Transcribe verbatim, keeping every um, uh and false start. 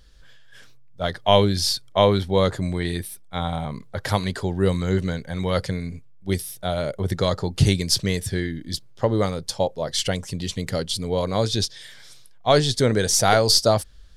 like I was I was working with um, a company called Real Movement and working with uh, with a guy called Keegan Smith, who is probably one of the top like strength conditioning coaches in the world. And I was just I was just doing a bit of sales stuff.